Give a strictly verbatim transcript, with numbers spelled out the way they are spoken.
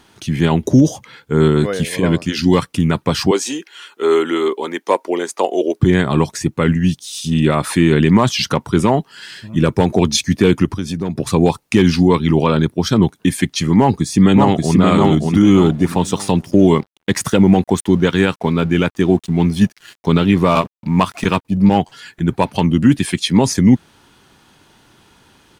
qui vient en cours, euh, ouais, qui fait ouais, avec ouais. les joueurs qu'il n'a pas choisi. Euh, le, on n'est pas pour l'instant européen, alors que c'est pas lui qui a fait les matchs jusqu'à présent. Mmh. Il n'a pas encore discuté avec le président pour savoir quel joueur il aura l'année prochaine. Donc effectivement, que si maintenant non, on si a maintenant, on deux a, défenseurs on a... centraux euh, extrêmement costauds derrière, qu'on a des latéraux qui montent vite, qu'on arrive à marquer rapidement et ne pas prendre de but, effectivement, c'est nous